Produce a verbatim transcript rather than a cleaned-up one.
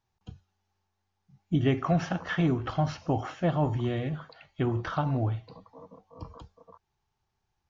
Il est consacré au transport ferroviaire et au tramway.